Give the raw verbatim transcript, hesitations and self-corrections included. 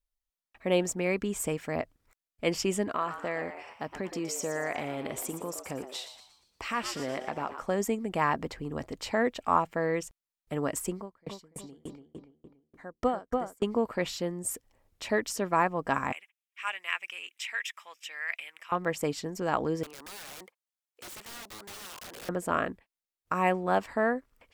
Her name's Mary B. Seyfried, and she's an author, a producer, and a singles coach, passionate about closing the gap between what the church offers and what single Christians need. Her book, The Single Christian's Church Survival Guide, How to Navigate Church Culture and Conversations Without Losing Your Mind, is available now on Amazon. I love her.